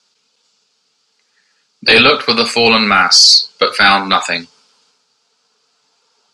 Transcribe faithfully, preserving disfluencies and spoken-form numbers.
They looked for the fallen mass, but found nothing.